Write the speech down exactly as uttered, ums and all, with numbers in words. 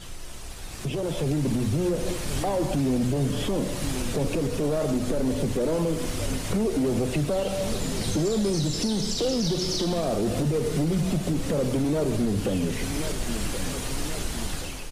Já nossa vida dizia, alto e em bom som, com aquele seu ar de eterno super-homem, que, e eu vou citar, o homem de fim tem de tomar o poder político para dominar os montanhas.